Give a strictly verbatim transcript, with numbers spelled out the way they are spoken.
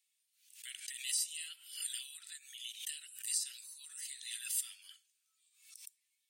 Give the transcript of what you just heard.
Pertenecía a la Orden Militar de San Jorge de Alfama.